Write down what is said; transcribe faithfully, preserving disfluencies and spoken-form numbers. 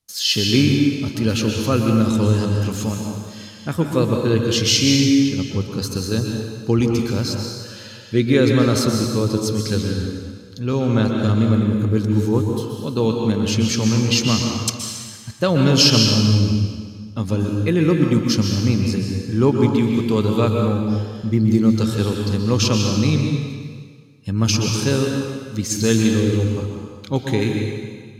שלי, עטילה שורפלבין מאחורי המיקרופון. אנחנו כבר בפרק השישי של הפודקאסט הזה, פוליטיקאסט, והגיע הזמן לעשות ביקורת עצמית לזה. לא מעט פעמים אני מקבל תגובות, הודעות מאנשים שאומרים, נשמע, אתה אומר שמרנים, אבל אלה לא בדיוק שמרנים, זה לא בדיוק אותו הדבר כמו במדינות אחרות. הם לא שמרנים, הם משהו אחר, וישראל היא לא אירופה. אוקיי,